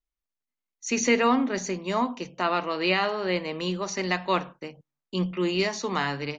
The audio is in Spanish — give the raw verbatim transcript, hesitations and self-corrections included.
Cicerón reseñó que estaba rodeado de enemigos en la corte, incluida su madre.